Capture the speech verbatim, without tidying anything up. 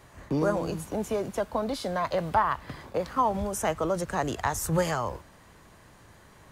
Mm. Well, it's, it's, a, it's a condition now, a bar, a how more psychologically as well.